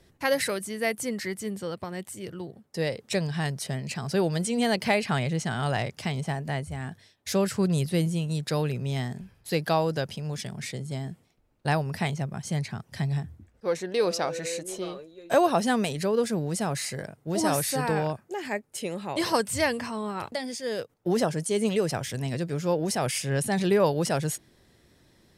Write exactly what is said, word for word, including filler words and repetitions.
他的手机在尽职尽责的帮他记录，对，震撼全场。所以我们今天的开场也是想要来看一下大家说出你最近一周里面最高的屏幕使用时间。来，我们看一下吧，现场看看。我是六小时十七，哎，我好像每周都是五小时，五小时多，那还挺好。你好健康啊！但是是五小时接近六小时那个，就比如说五小时三十六，五小时。